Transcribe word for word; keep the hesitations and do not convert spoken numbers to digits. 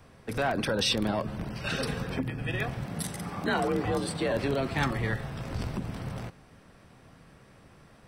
like that and try to shim out. Should we do the video? No, we'll just, yeah, do it on camera here.